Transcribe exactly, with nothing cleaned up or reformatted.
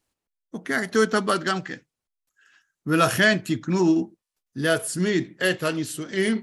אוקיי, הייתו את הבת גם כן. ולכן תקנו להצמיד את הנישואים